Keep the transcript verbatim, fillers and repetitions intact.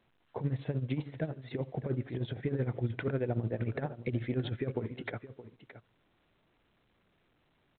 Come saggista si occupa di filosofia della cultura della modernità e di filosofia politica.